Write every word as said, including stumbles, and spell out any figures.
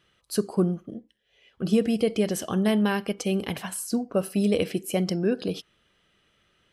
zu Kunden. Und hier bietet dir das Online-Marketing einfach super viele effiziente Möglichkeiten.